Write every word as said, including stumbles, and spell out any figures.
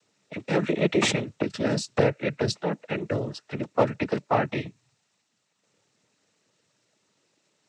In every edition declares that it does not endorse any political party.